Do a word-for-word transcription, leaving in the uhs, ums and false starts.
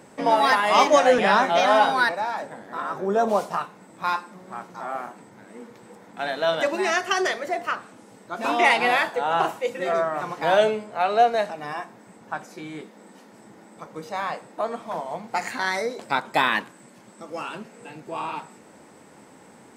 หมดอ๋อหมดเลยนะเต็มหมดอ่าครูเริ่มหมดผักผักผักอะไรเริ่มเลยจะพึ่งนะท่านไหนไม่ใช่ผักน้ำแดงไงนะจะตัดสินเลยหนึ่งเอาเริ่มเลยคณะผักชีผักกุยช่ายต้นหอมตะไคร้ผักกาดผักหวานแตงกวา